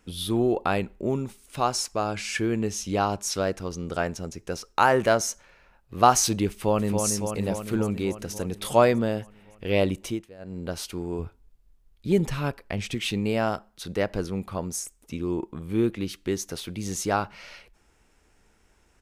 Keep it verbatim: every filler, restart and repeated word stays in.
so ein unfassbar schönes Jahr zweitausenddreiundzwanzig, dass all das, was du dir vornimmst, vornimmst in Erfüllung geht, dass deine Träume Realität werden, dass du jeden Tag ein Stückchen näher zu der Person kommst, die du wirklich bist, dass du dieses Jahr